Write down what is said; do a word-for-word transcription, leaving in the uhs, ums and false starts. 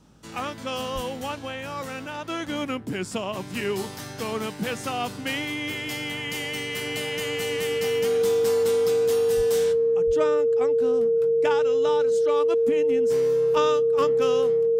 Uncle, one way or another, gonna piss off you, gonna piss off me. A drunk uncle got a lot of strong opinions. Unc, uncle,